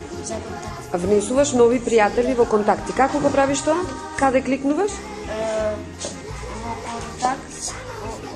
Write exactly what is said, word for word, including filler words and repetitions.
А внесуваш нови пријатели во контакти. Како го правиш тоа? Каде кликнуваш?